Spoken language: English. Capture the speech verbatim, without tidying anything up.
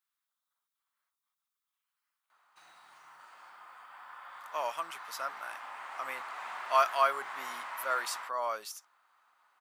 Oh, one hundred percent, mate. I mean, I, I would be very surprised